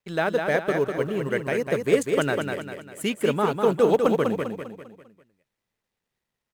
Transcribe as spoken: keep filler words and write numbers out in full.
இல்லாத paper work பண்ணி என்னோட டயத்தை வேஸ்ட் பண்ணாதீங்க. சீக்கிரமா அக்கவுண்ட் ஓபன் பண்ணுங்க.